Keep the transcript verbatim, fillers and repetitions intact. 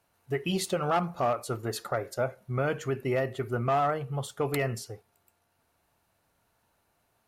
The eastern ramparts of this crater merge with the edge of the Mare Moscoviense.